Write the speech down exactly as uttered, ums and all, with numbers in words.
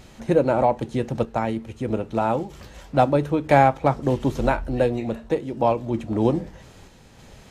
thiết là nạ rọt bởi chia thập tay bởi chia mật láo đảm bây thôi ca plak đồ tu sẵn nâng mật tệ dụ bò mùi chùm nuốn